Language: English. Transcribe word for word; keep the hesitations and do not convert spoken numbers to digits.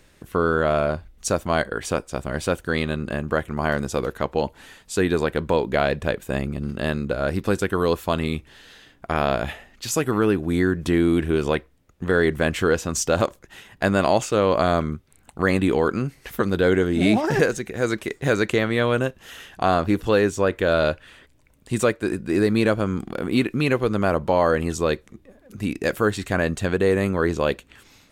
for uh, Seth Meyer, or Seth, Seth Meyer, Seth Green and, and Breckin Meyer and this other couple. So he does like a boat guide type thing, and and uh, he plays like a really funny, uh, just like a really weird dude who is like very adventurous and stuff. And then also um, Randy Orton from the W W E has a, has a has a cameo in it. Um, he plays like a he's like the, they meet up him meet up with him at a bar, and he's like he at first he's kind of intimidating, where he's like,